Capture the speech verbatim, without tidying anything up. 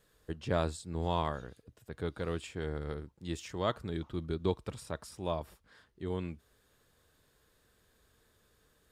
Jazz Noir. Это такой, короче, есть чувак на ютубе, доктор Сакслав, и он